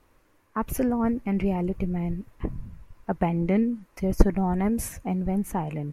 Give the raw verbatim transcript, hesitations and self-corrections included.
Absalon and Reality Man abandon their pseudonyms and went silent.